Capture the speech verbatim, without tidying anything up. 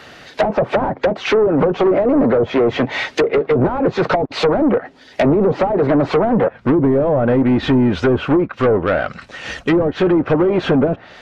That's a fact. That's true in virtually any negotiation. If not, it's just called surrender, and neither side is going to surrender. Rubio on A B C's This Week program. New York City police invest